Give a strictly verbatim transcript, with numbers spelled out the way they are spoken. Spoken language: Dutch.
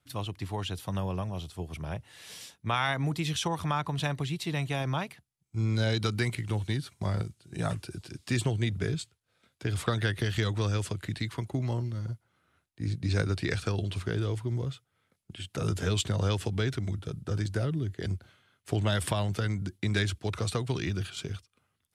Het was op die voorzet van Noah Lang was het volgens mij. Maar moet hij zich zorgen maken om zijn positie, denk jij, Mike? Nee, dat denk ik nog niet. Maar ja, het, het, het is nog niet best. Tegen Frankrijk kreeg hij ook wel heel veel kritiek van Koeman. Uh, die, die zei dat hij echt heel ontevreden over hem was. Dus dat het heel snel heel veel beter moet, dat, dat is duidelijk. En volgens mij heeft Valentijn in deze podcast ook wel eerder gezegd.